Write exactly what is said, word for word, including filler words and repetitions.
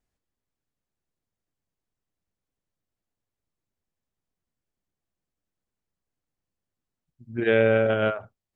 Der